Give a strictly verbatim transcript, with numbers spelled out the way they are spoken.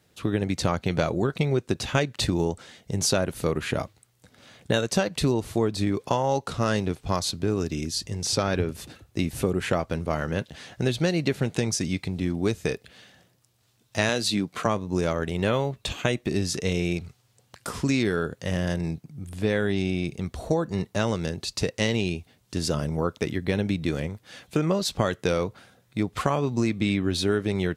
So we're going to be talking about working with the type tool inside of Photoshop. Now the type tool affords you all kind of possibilities inside of the Photoshop environment, and there's many different things that you can do with it. As you probably already know, type is a clear and very important element to any design work that you're going to be doing. For the most part though, you'll probably be reserving your